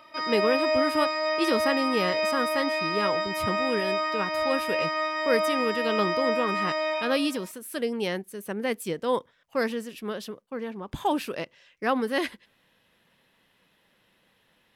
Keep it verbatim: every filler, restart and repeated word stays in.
美国人他不是说一九三零年像三体一样，我们全部人对吧脱水或者进入这个冷冻状态，然后到一九四零年咱们再解冻，或者是什么什么或者叫什么泡水，然后我们再